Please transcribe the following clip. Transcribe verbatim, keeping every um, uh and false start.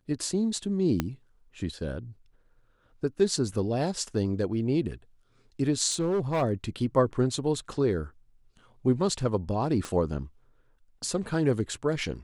"It seems to me," she said, "that this is the last thing that we needed. It is so hard to keep our principles clear. We must have a body for them, some kind of expression.